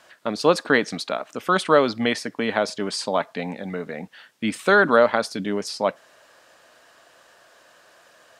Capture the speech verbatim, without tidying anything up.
Um, so let's create some stuff. The first row is basically has to do with selecting and moving. The third row has to do with select